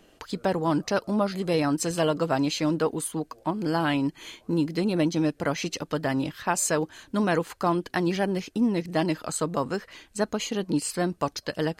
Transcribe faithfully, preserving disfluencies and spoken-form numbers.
hiperłącze umożliwiające zalogowanie się do usług online. Nigdy nie będziemy prosić o podanie haseł, numerów kont ani żadnych innych danych osobowych za pośrednictwem poczty elektronicznej.